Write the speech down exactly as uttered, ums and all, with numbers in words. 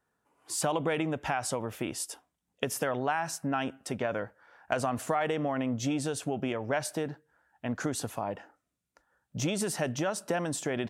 celebrating the Passover feast. It's their last night together, as on Friday morning, Jesus will be arrested and crucified. Jesus had just demonstrated